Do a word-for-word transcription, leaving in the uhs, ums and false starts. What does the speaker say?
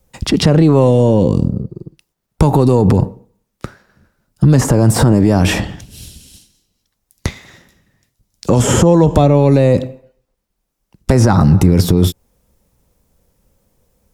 Cioè, ci arrivo poco dopo. A me sta canzone piace. Ho solo parole pesanti verso questo